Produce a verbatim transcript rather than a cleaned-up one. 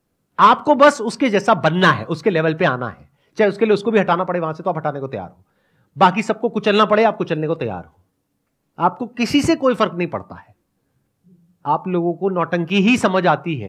आपको बस उसके जैसा बनना है, उसके लेवल पे आना है, चाहे उसके लिए उसको भी हटाना पड़े वहां से तो आप हटाने को तैयार हो, बाकी सबको कुचलना पड़े आप कुचलने को तैयार हो। आपको किसी से कोई फर्क नहीं पड़ता है, आप लोगों को नौटंकी ही समझ आती है